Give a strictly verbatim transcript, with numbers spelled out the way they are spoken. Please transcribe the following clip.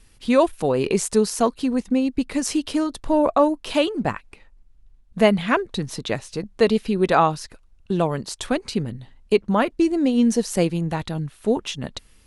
Hyofoy is still sulky with me because he killed poor old Caneback." Then Hampton suggested that if he would ask Lawrence Twentyman, it might be the means of saving that unfortunate